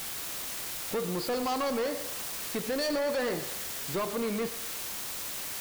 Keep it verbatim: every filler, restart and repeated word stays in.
खुद मुसलमानों में कितने लोग हैं जो अपनी निस